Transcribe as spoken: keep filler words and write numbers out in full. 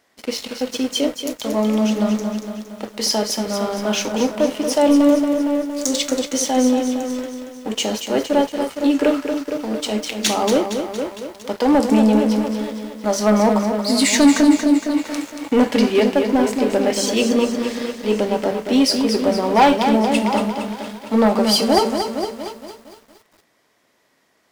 Если хотите, то вам нужно подписаться на нашу группу официальную, ссылочка в описании, участвовать в разных играх, получать баллы, потом обменивать на звонок с девчонками, на привет от нас, либо на сигнал, либо на подписку, либо на лайки, ну, в общем, там много всего.